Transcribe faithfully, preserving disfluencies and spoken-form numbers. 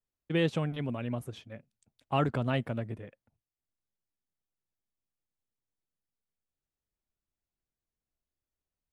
チベーションにもなりますしね。あるかないかだけで。